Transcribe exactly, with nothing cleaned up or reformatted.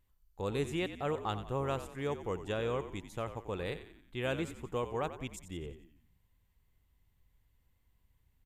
Collegiate আৰু আন্তঃৰাষ্ট্ৰীয় পৰ্যায়ৰ পিটছাৰসকলে তিৰাল্লিশ ফুটৰ পৰা পিটছ দিয়ে।